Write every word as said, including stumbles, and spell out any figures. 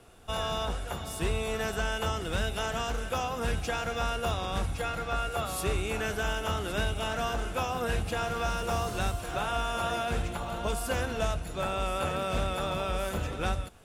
سینه زنان به قرارگاه کربلا، کربلا سینه زنان به قرارگاه کربلا. لبک حسین لبک.